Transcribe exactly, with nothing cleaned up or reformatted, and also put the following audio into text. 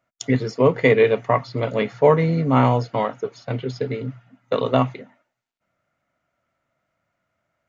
It is located approximately forty miles north of Center City, Philadelphia.